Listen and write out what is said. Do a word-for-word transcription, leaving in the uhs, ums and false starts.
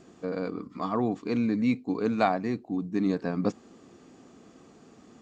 آآ معروف إيه اللي ليك وإيه اللي عليك والدنيا تمام، بس